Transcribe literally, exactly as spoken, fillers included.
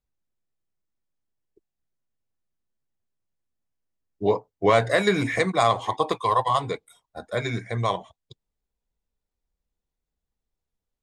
و... وهتقلل الحمل على محطات الكهرباء عندك. هتقلل الحمل على محطات.